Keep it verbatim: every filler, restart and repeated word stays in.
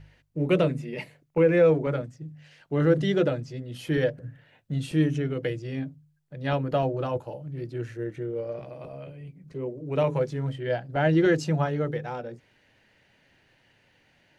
五个等级，我给列了五个等级。我说第一个等级，你去你去这个北京，你要么到五道口，这就是这个呃这个五道口金融学院，反正一个是清华，一个是北大的。